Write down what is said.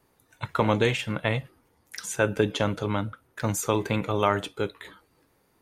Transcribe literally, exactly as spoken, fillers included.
"Accommodation, eh?" said the gentleman, consulting a large book.